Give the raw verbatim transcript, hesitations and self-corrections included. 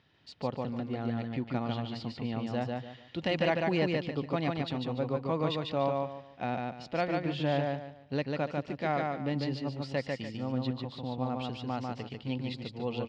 sportem medialnym, jak piłka nożna, gdzie są pieniądze. Tutaj brakuje tego konia pociągowego, kogoś, kto e, sprawiłby, że lekkoatletyka będzie znowu sexy, no, będzie konsumowana przez masy, tak jak niegdyś to było, że